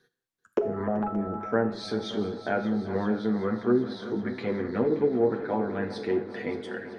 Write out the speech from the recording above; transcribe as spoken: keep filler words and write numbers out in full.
Among his apprentices was Edmund Morrison Wimperis, who became a notable watercolor landscape painter.